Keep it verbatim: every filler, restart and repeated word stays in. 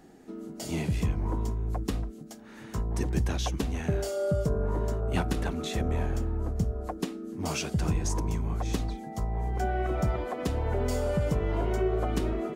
Nie wiem. Ty pytasz mnie, ja pytam ciebie. Może to jest miłość?